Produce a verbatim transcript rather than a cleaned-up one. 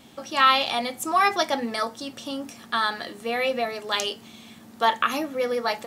eye, and it's more of like a milky pink, um, very, very light, but I really like the